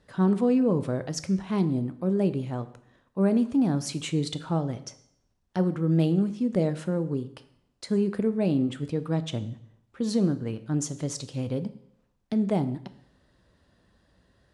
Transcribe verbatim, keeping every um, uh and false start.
convoy you over as companion or lady help, or anything else you choose to call it. I would remain with you there for a week, till you could arrange with your Gretchen, presumably unsophisticated, and then